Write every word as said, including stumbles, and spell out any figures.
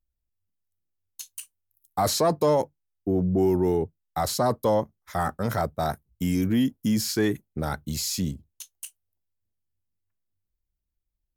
asatọ ugboro asatọ ha nhata iri ise na isii.